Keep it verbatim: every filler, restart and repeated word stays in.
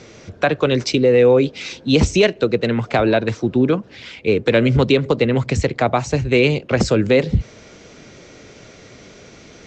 estar con el Chile de hoy, y es cierto que tenemos que hablar de futuro, eh, pero al mismo tiempo tenemos que ser capaces de resolver